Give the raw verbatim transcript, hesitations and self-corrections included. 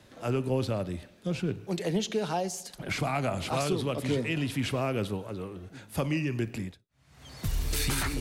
Also großartig. Na schön. Und Enischke heißt? Schwager. Schwager so, ist was okay. wie, ähnlich wie Schwager, so. Also Familienmitglied.